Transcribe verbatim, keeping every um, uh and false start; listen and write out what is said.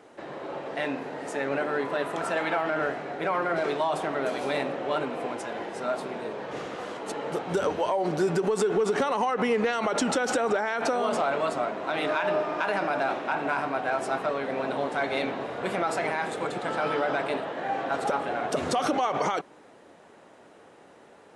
And so whenever we play at Ford Center, we don't remember we don't remember that we lost. Remember that we win, won in the Ford Center. So that's what we did. The, the, um, the, was it was it kind of hard being down by two touchdowns at halftime? It was hard. It was hard. I mean, I didn't I didn't have my doubt. I did not have my doubts. I felt we were going to win the whole entire game. We came out second half, scored two touchdowns, we were right back in it. That's confident. Talk about how.